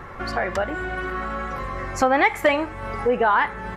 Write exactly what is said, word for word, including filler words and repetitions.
Sorry, buddy. So the next thing we got